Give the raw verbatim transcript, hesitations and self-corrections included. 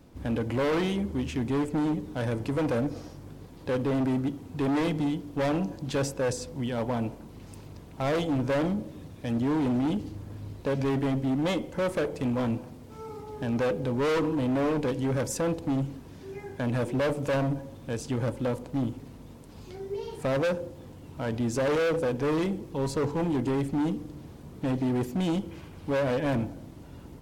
And the glory which you gave me, I have given them, that they may be, they may be one just as we are one. I in them, and you in me, that they may be made perfect in one, and that the world may know that you have sent me, and have loved them as you have loved me. Father, I desire that they also whom you gave me may be with me where I am,